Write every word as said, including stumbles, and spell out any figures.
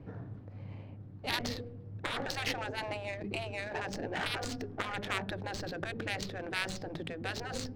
Yet, our position within the E U has enhanced our attractiveness as a good place to invest and to do business.